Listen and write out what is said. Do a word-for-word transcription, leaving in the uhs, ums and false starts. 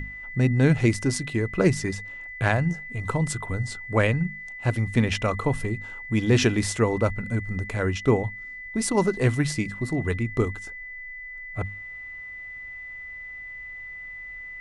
made no haste to secure places, and, in consequence, when, having finished our coffee, we leisurely strolled up and opened the carriage door, we saw that every seat was already booked.